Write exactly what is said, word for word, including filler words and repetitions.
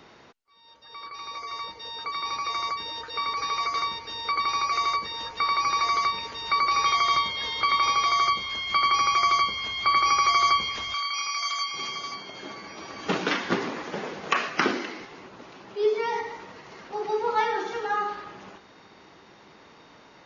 医生，我婆婆还有事吗？